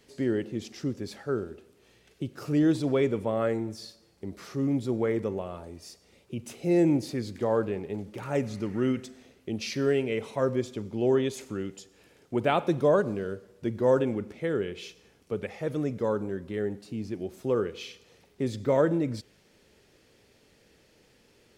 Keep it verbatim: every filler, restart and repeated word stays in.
Spirit, his truth is heard. He clears away the vines and prunes away the lies. He tends his garden and guides the root, ensuring a harvest of glorious fruit. Without the gardener, the garden would perish, but the heavenly gardener guarantees it will flourish. His garden exists